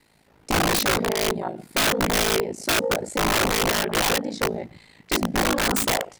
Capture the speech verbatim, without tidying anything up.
T V show है या film है, सोप सिनेमा है या रियलिटी शो है, just being on set